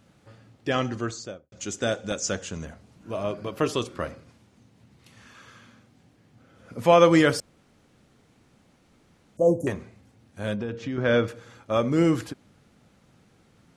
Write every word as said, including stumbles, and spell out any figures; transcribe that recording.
down to verse seven. Just that, that section there. Uh, but first let's pray. Father, we are spoken, and that you have uh, moved